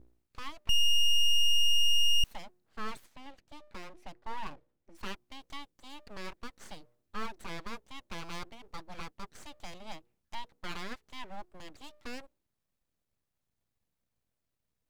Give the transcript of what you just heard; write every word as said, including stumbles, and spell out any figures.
हार्सफील्ड के कान से कोयल, जाप्पी के कीटमार पक्षी और जावा के तालाबी बगुला पक्षी के लिए एक पड़ाव के रूप में भी काम